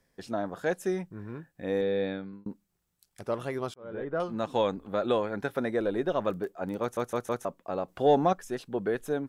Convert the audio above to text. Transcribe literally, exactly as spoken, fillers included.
שניים וחצי. אתה הולך להגיד משהו על הלידר? נכון, לא, אני תכף אני אגיע ללידר, אבל אני רק על הפרו מקס, יש בו בעצם